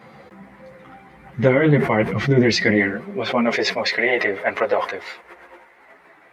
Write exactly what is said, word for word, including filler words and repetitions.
The early part of Luder's career was one of his most creative and productive.